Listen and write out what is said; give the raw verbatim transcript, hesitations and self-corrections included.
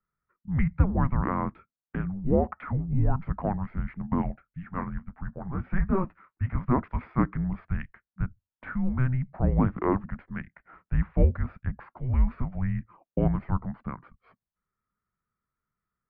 Meet them where they're at and walk towards a conversation about the humanity of the preborn. And I say that because that's the second mistake that too many pro-life advocates make. They focus exclusively on the circumstances.